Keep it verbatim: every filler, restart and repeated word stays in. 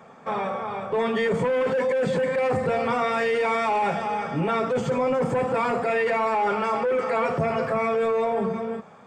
तुझी फौज के शिकस्त न आया, न दुश्मन फतह कया, न मुल्क हथन खावियो।